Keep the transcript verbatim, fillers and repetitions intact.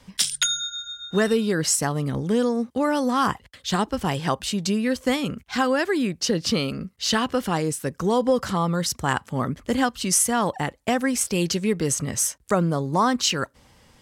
Whether you're selling a little or a lot, Shopify helps you do your thing, however you cha-ching. Shopify is the global commerce platform that helps you sell at every stage of your business. From the launch your